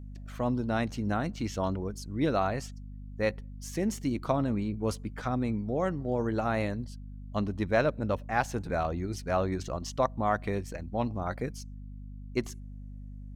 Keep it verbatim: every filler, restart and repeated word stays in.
from the nineteen nineties onwards, realized that since the economy was becoming more and more reliant on the development of asset values, values on stock markets and bond markets, it's